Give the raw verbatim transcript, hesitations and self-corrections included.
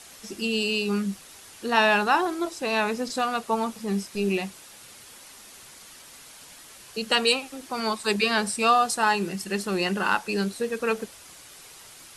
Y la verdad, no sé, a veces solo me pongo sensible. Y también como soy bien ansiosa y me estreso bien rápido, entonces yo creo que